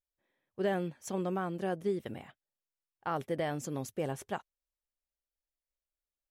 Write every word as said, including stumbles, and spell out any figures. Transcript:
Och den som de andra driver med. Alltid den som de spelar spratt.